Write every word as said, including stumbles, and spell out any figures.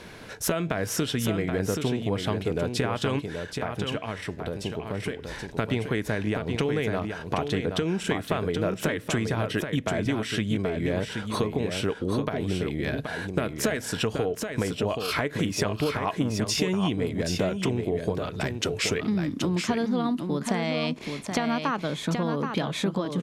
三百四十亿美元的中国商品的加征百分之二十五的进口关税，那并会在两周内呢把这个征税范围呢再追加至一百六十亿美元，合共是五百亿美元。那在此之后，美国还可以向多达五千亿美元的中国货呢来征税。嗯，我们看到特朗普在加拿大的时候表示过，就